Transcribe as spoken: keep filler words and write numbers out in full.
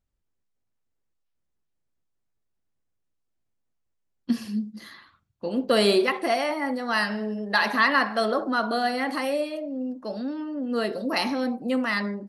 Cũng tùy chắc thế, nhưng mà đại khái là từ lúc mà bơi á, thấy cũng người cũng khỏe hơn, nhưng mà